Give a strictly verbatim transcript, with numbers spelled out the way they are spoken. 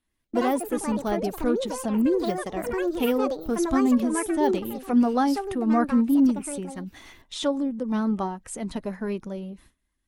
But as this implied the approach of some new visitor, Caleb, postponing his study from the life to a more convenient season, shouldered the round box and took a hurried leave.